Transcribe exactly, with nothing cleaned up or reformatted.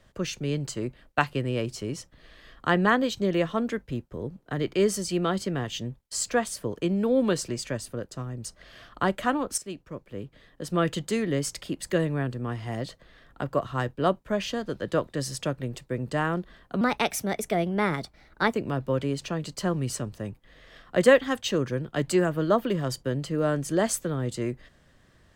pushed me into back in the eighties. I manage nearly one hundred people, and it is, as you might imagine, stressful, enormously stressful at times. I cannot sleep properly as my to-do list keeps going round in my head. I've got high blood pressure that the doctors are struggling to bring down, and my eczema is going mad. I think my body is trying to tell me something. I don't have children. I do have a lovely husband who earns less than I do.